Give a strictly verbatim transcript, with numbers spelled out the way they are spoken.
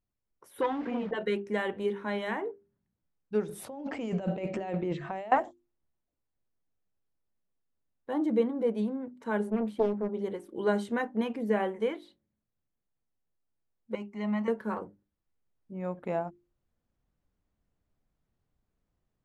Son kıyıda bekler bir hayal. Dur, son kıyıda bekler bir hayal. Bence benim dediğim tarzında bir şey yapabiliriz. Ulaşmak ne güzeldir. Beklemede kal. Yok ya.